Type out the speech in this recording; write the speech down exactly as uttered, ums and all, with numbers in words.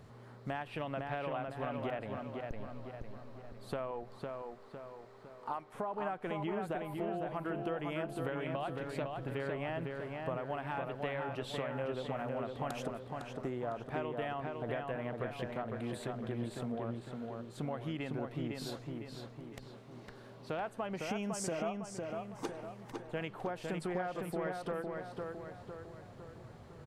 mashing on the pedal, that's what I'm getting. So, so, so I'm probably not going to use that full one hundred thirty amps very much, except at the very end, but I want to have it there just so I know that when I want to punch the, the, uh, the pedal down, I got that amperage to kind of use it and give me some more, some more heat into the piece. So that's my machine set up. Is there any questions we have before I start?